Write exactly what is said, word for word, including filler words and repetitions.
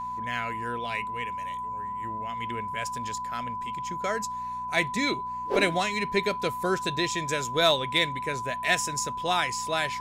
now you're like, wait a minute, you want me to invest in just common Pikachu cards? I do, but I want you to pick up the first editions as well, again, because the essence supply slash